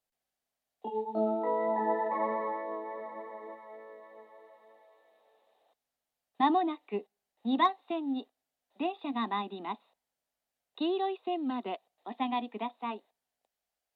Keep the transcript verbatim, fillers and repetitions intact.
まもなくにばん線に電車が参ります。黄色い線までお下がりください。